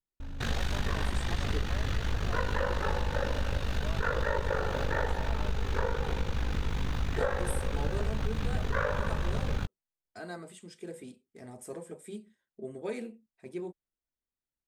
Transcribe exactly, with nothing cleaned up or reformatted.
بص، موضوع الاندرويد ده قطع غيار انا مفيش مشكله فيه، يعني هتصرف لك فيه، والموبايل هجيبه